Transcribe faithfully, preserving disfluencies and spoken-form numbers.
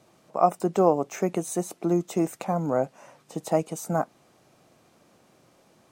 of the door triggers this Bluetooth camera to take a snap.